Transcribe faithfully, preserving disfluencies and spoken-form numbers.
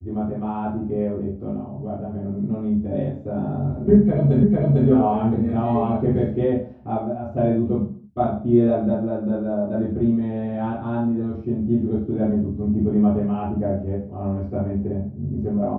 di matematiche, ho detto no, guarda, a me non, non interessa. Non vedi non vedi No, l'ora an- quindi no, di anche perché av- sarei dovuto partire dal- dal- dal- dalle prime a- anni dello scientifico e studiarmi tutto un tipo di matematica che ah, onestamente mi sembrava